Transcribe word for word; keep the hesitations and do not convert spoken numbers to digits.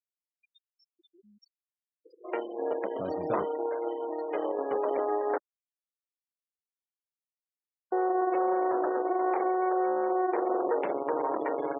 Ouais, c'est ça.